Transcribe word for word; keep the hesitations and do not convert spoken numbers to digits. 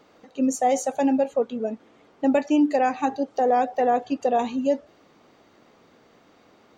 की मिसाइल सफ़ा number forty one. Number तीन, कराहतुत तलाक, तलाक की कराहियत